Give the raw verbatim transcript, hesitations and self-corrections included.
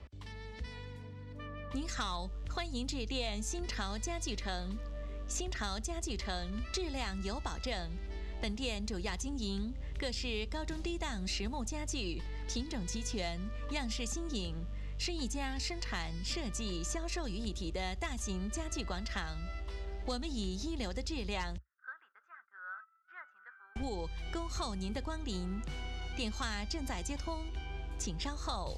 您好，欢迎致电新潮家具城。新潮家具城质量有保证。本店主要经营各式高中低档实木家具，品种齐全，样式新颖，是一家生产、设计、销售于一体的大型家具广场。我们以一流的质量、合理的价格、热情的服务恭候您的光临。电话正在接通，请稍后。